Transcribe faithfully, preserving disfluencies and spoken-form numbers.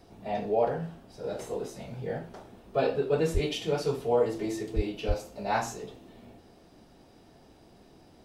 and water. So that's still the same here. But, th but this H two S O four is basically just an acid.